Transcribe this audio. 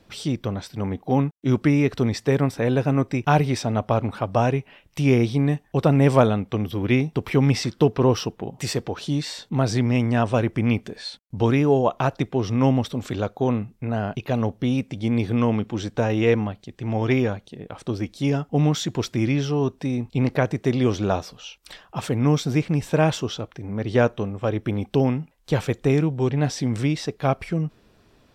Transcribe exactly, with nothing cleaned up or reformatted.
ποιοι των αστυνομικών, οι οποίοι εκ των υστέρων θα έλεγαν ότι άργησαν να πάρουν χαμπάρι τι έγινε όταν έβαλαν τον Δουρή, το πιο μισητό πρόσωπο της εποχής, μαζί με εννιά βαρυπινίτες. Μπορεί ο άτυπος νόμος των φυλακών να ικανοποιεί την κοινή γνώμη που ζητάει αίμα και τιμωρία και αυτοδικία, όμως υποστηρίζω ότι είναι κάτι τελείως λάθος. Αφενός δείχνει θράσος από την μεριά των βαρυπινιτών και αφετέρου μπορεί να συμβεί σε κάποιον